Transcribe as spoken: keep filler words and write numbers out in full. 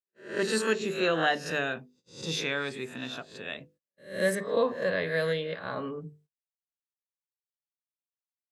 but just what you feel led to, to share as we finish up today. There's a quote that I really, um,